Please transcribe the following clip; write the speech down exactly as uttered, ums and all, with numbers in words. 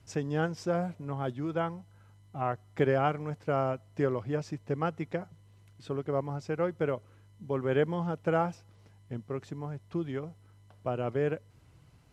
enseñanzas nos ayudan a crear nuestra teología sistemática. Eso es lo que vamos a hacer hoy, pero volveremos atrás en próximos estudios para ver